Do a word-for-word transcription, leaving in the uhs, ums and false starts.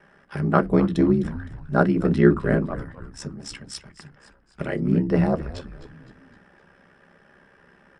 I'm not going to do either, not even to your grandmother, said Mister Inspector. But I mean to have it.